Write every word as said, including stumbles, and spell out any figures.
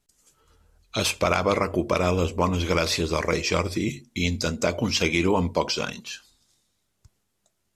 Esperava recuperar les bones gràcies del rei Jordi i intentà aconseguir-ho en pocs anys.